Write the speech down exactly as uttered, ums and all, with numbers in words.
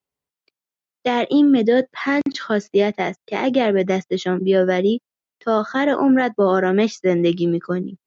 در این مداد پنج خاصیت است که اگر به دستشان بیاوری تا آخر عمرت با آرامش زندگی می‌کنی.